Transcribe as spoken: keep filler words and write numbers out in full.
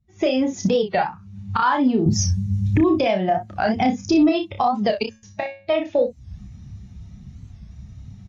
Sales data are used to develop an estimate of the expected forecast